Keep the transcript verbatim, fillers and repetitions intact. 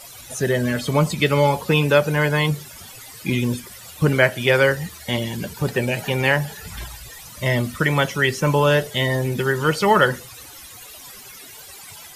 That's it in there. So once you get them all cleaned up and everything, you can just put them back together and put them back in there and pretty much reassemble it in the reverse order.